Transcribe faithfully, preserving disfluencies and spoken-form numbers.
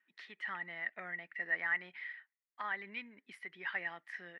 iki tane örnekte de. Yani ailenin istediği hayatı